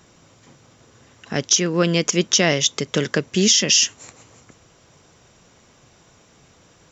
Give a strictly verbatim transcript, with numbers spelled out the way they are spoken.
А чего не отвечаешь, ты только пишешь?